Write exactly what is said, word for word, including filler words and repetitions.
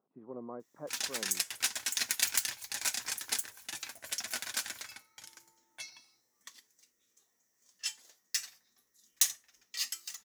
She's one of my pet friends.